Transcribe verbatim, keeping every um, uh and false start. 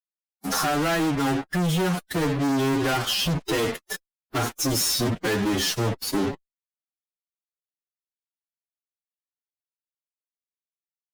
travaille dans plusieurs cabinets d'architectes, participe à des chantiers.